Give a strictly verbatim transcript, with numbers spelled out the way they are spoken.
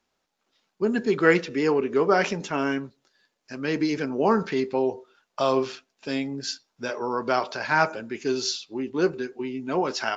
Wouldn't it be great to be able to go back in time and maybe even warn people of things that were about to happen? Because we lived it, we know what's happening.